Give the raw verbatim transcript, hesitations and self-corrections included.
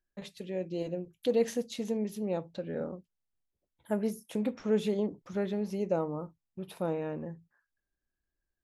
Araştırıyor diyelim. Gereksiz çizim bizim yaptırıyor. Ha biz çünkü proje, projemiz iyiydi ama. Lütfen yani.